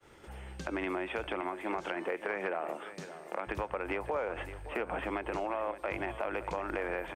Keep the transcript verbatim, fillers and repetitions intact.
La mínima dieciocho, la máxima treinta y tres grados. Pronóstico para el día jueves, cielo parcialmente nublado e inestable con leve descenso.